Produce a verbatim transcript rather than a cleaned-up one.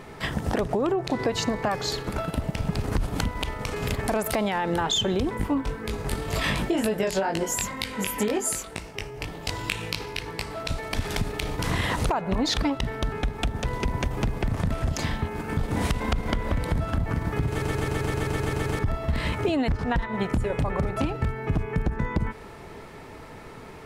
Другую руку точно так же. Разгоняем нашу лимфу. И задержались здесь, под мышкой. И начинаем бить себя по груди.